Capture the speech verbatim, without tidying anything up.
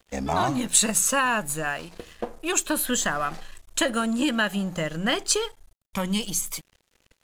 Nie ma? No nie przesadzaj. Już to słyszałam. Czego nie ma w internecie, to nie istnieje.